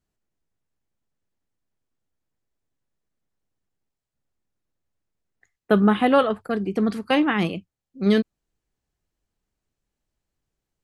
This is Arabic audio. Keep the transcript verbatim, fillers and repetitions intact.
طب ما حلوة الافكار دي، طب ما تفكري معايا.